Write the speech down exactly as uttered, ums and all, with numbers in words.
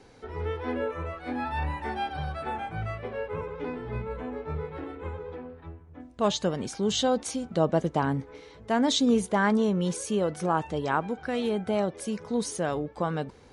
Poštovani slušaoci, dobar dan. Današnje izdanje emisije Od zlata jabuka je deo ciklusa u kome